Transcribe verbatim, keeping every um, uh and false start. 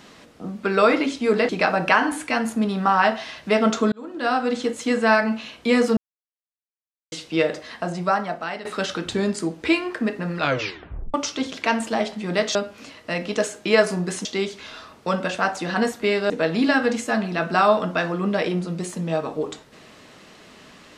bläulich-violettige, aber ganz, ganz minimal. Während Holunder, würde ich jetzt hier sagen, eher so wird. Also die waren ja beide frisch getönt, so pink mit einem Rotstich, ganz leichten Violett. Äh, geht das eher so ein bisschen Stich. Und bei Schwarze Johannisbeere, bei Lila würde ich sagen, lila-blau und bei Holunder eben so ein bisschen mehr über Rot.